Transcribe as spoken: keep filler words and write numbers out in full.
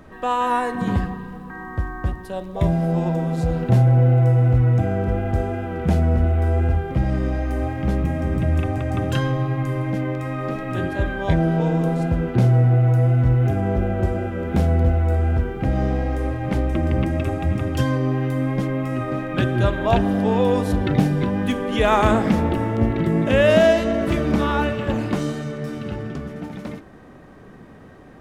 Bagni, métamorphose. Métamorphose. Métamorphose du bien et